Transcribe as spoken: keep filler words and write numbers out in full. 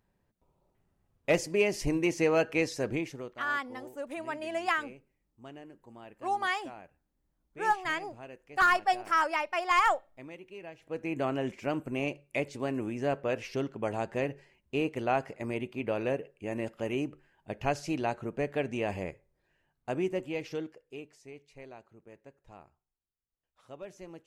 เอส บี เอส हिंदी सेवा के सभी श्रोताओं อ่านหนังสือพิมพ์วันนี้หรือยังรู้ไหมเรื่องนั้นกลายเป็นข่าวใหญ่ไปแล้ว अमेरिकी राष्ट्रपति डोनाल्ड ट्रंप ने एच वन वीजा पर शुल्क बढ़ाकर एक लाख अमेरिकी डॉलर यानी करीब अट्ठासी लाख रुपए कर दिया है। अभी तक यह शुल्क एक से छह लाख रुपए तक था। खबर से